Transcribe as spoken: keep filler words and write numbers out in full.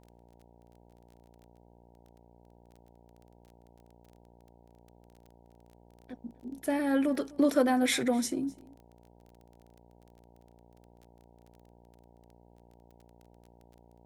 在鹿特鹿特丹的市中心。